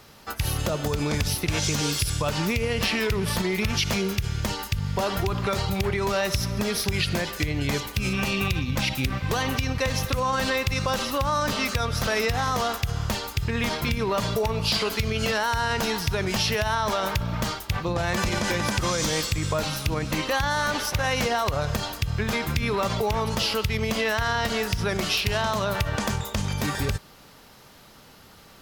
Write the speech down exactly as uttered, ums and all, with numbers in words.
С тобой мы встретились под вечер у смирички. Погодка хмурилась, не слышно пенье птички. Блондинкой стройной ты под зонтиком стояла, лепила понт, что ты меня не замечала. Блондинкой стройной ты под зонтиком стояла, лепила понт, что ты меня не замечала. К тебе